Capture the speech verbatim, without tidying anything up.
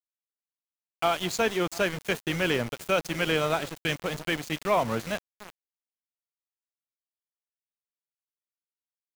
Uh, you say that you're saving fifty million, but thirty million of that is just being put into B B C Drama, isn't it?